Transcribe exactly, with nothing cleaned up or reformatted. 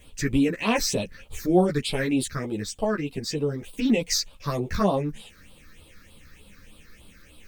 to be an asset for the Chinese Communist Party, considering Phoenix, Hong Kong,